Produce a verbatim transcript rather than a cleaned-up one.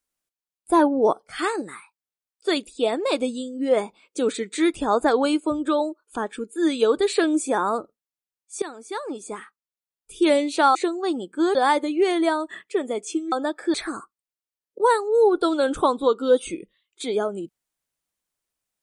在我看来，最甜美的音乐就是枝条在微风中发出自由的声响。想象一下，天上声为你歌可爱的月亮正在轻摇那歌唱，万物都能创作歌曲，只要你